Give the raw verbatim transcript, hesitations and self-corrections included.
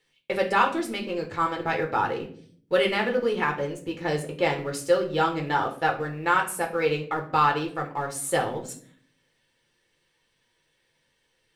If a doctor's making a comment about your body, what inevitably happens, because again, we're still young enough that we're not separating our body from ourselves,